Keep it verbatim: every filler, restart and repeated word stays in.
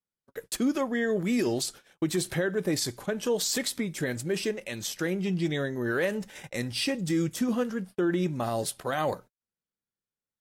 to the rear wheels, which is paired with a sequential six-speed transmission and strange engineering rear end and should do two hundred thirty miles per hour.